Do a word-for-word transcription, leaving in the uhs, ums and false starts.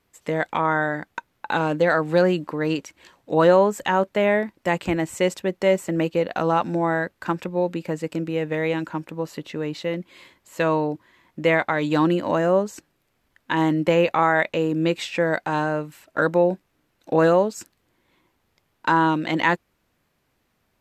There are uh, there are really great oils out there that can assist with this and make it a lot more comfortable, because it can be a very uncomfortable situation. So there are yoni oils, and they are a mixture of herbal oils um, and